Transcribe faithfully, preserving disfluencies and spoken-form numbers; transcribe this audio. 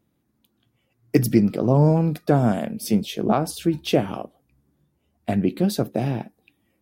It's been a long time since she last reached out, and because of that,